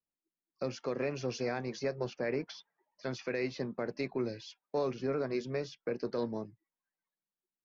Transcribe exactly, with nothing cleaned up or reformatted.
Els corrents oceànics i atmosfèrics transfereixen partícules, pols i organismes per tot el món.